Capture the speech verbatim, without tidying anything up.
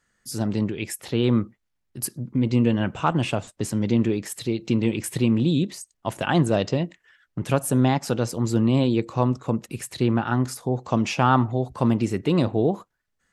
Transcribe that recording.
zusammen, den du extrem, mit dem du in einer Partnerschaft bist und mit dem du extrem, den du extrem liebst, auf der einen Seite, und trotzdem merkst du, dass umso näher ihr kommt, kommt extreme Angst hoch, kommt Scham hoch, kommen diese Dinge hoch.